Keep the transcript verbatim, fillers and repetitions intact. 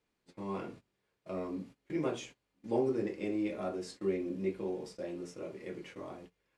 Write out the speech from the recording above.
time, um, pretty much longer than any other string, nickel or stainless that I've ever tried.